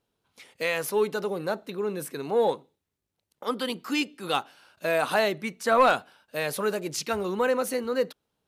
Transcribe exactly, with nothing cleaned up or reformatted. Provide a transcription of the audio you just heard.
えー、そういったところになってくるんですけども、本当にクイックが、えー、速いピッチャーは、えー、それだけ時間が生まれませんので、